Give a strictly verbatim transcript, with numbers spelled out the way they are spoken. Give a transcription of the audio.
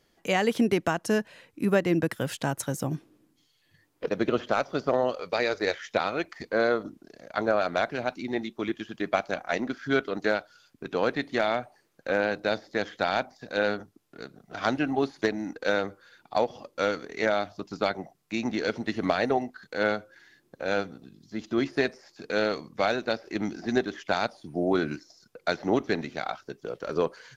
ehrlichen Debatte über den Begriff Staatsräson? Der Begriff Staatsräson war ja sehr stark. Äh, Angela Merkel hat ihn in die politische Debatte eingeführt und der bedeutet ja, äh, dass der Staat äh, handeln muss, wenn äh, auch äh, er sozusagen gegen die öffentliche Meinung äh, äh, sich durchsetzt, äh, weil das im Sinne des Staatswohls als notwendig erachtet wird. Also